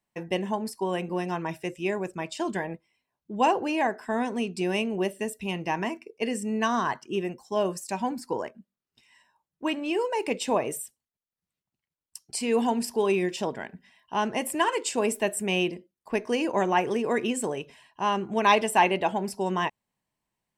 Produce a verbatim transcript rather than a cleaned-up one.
I've been homeschooling going on my fifth year with my children. What we are currently doing with this pandemic, it is not even close to homeschooling. When you make a choice to homeschool your children, um, it's not a choice that's made quickly or lightly or easily. Um, when I decided to homeschool my